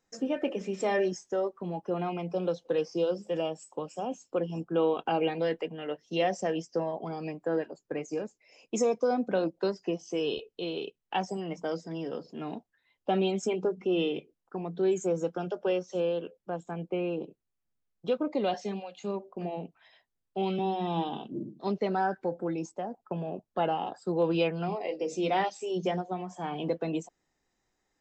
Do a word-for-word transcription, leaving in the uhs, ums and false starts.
Fíjate que sí se ha visto como que un aumento en los precios de las cosas. Por ejemplo, hablando de tecnología, se ha visto un aumento de los precios y sobre todo en productos que se eh, hacen en Estados Unidos, ¿no? También siento que, como tú dices, de pronto puede ser bastante, yo creo que lo hace mucho como una, un tema populista, como para su gobierno, el decir, ah, sí, ya nos vamos a independizar